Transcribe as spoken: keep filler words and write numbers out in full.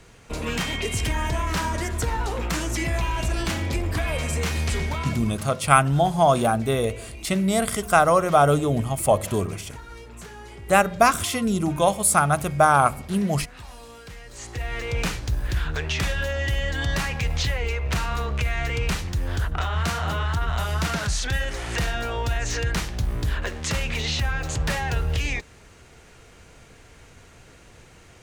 میدونه تا چند ماه آینده چه نرخی قراره برای اونها فاکتور بشه. در بخش نیروگاه و صنعت برق این مش...